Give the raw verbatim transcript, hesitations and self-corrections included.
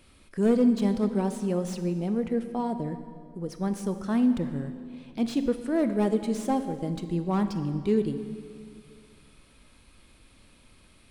Good and gentle Graciosa remembered her father, who was once so kind to her, and she preferred rather to suffer than to be wanting in duty.